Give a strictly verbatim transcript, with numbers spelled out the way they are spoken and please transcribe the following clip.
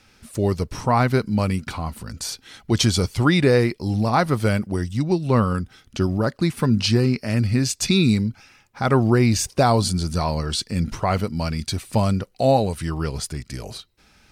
for the Private Money Conference, which is a three-day live event where you will learn directly from Jay and his team how to raise thousands of dollars in private money to fund all of your real estate deals.